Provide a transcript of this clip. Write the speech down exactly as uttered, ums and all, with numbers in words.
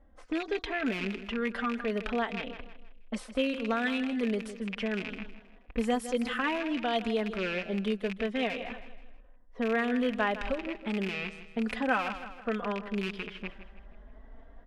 Still determined to reconquer the Palatinate, a state lying in the midst of Germany, possessed entirely by the Emperor and Duke of Bavaria, surrounded by potent enemies and cut off from all communication.